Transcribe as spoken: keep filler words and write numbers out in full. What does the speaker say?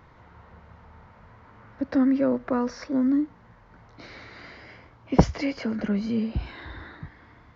Потом я упал с луны и встретил друзей.